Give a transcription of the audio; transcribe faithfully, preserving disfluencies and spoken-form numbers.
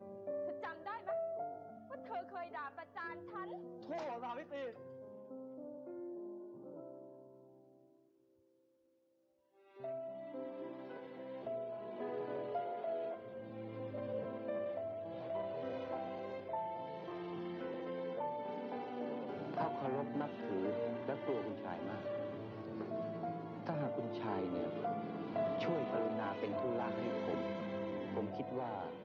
เธอจำได้ไหมว่าเธอเคยด่าประจานฉันโธ่สาวิตรีเขาเคารพนับถือและกลัวคุณชายมากถ้าหากคุณชายเนี่ยช่วยกรุณาเป็นธุระให้ผมผมคิดว่า